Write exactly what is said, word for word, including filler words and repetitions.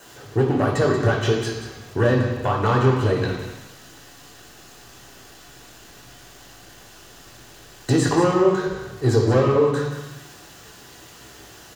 Written by Terry Pratchett, read by Nigel Planer. Discworld is a world